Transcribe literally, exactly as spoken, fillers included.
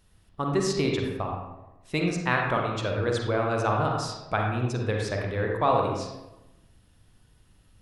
On this stage of thought, things act on each other as well as on us by means of their secondary qualities.